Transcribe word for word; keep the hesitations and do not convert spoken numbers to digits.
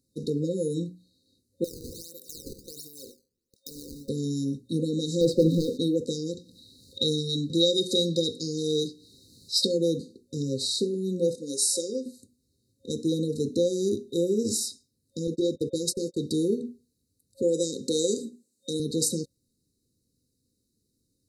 a delay. Uh, you know, my husband helped me with that. And the other thing that I started uh, sharing with myself at the end of the day is I did the best I could do for that day, and I just have